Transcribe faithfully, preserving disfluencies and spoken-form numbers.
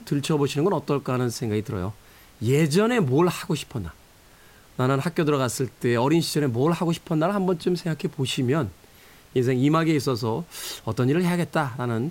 들춰보시는 건 어떨까 하는 생각이 들어요. 예전에 뭘 하고 싶었나? 나는 학교 들어갔을 때 어린 시절에 뭘 하고 싶었나를 한 번쯤 생각해 보시면 인생 이막에 있어서 어떤 일을 해야겠다라는